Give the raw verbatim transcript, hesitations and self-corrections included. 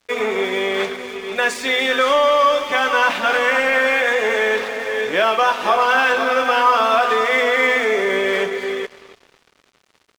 نسيلك نهر يا بحر المعالي